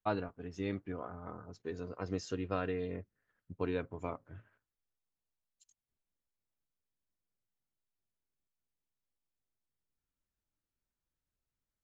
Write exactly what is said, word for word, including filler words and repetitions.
squadra, per esempio, ha, ha speso- ha smesso di fare un po' di tempo fa.